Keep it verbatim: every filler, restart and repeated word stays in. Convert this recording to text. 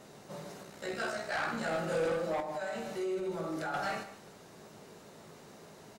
thì ta sẽ cảm nhận được một cái điều mà mình cảm thấy